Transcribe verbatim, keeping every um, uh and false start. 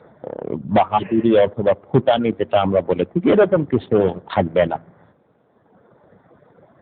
বাহাদুরি অথবা ফুটানি যেটা আমরা বলে থাকি এরকম কিছু থাকবে না।